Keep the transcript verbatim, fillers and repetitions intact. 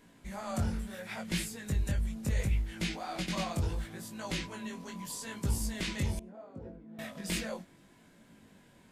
I be sinning every day, why bother? There's no winning when you sin, but sin made me hard. This hell